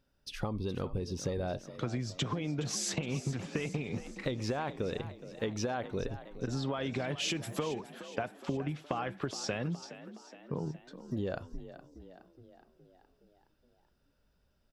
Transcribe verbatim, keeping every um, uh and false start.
Trump is in no place to say that. Because he's doing the same thing. Exactly. Exactly. This is why you guys should vote. That forty-five percent vote. Yeah.